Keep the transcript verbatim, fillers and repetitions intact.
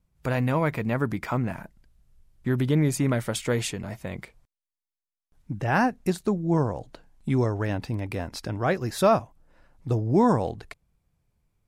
But I know I could never become that. You're beginning to see my frustration, I think. That is the world you are ranting against, and rightly so. The world